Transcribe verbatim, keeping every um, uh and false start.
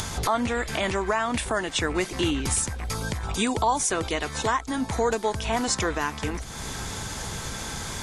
under, and around furniture with ease. You also get a Platinum portable canister vacuum